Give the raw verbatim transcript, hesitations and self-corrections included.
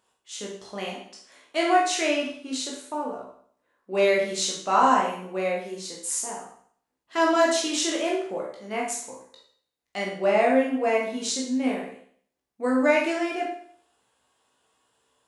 should plant, and what trade he should follow, where he should buy and where he should sell, how much he should import and export, and where and when he should marry, were regulated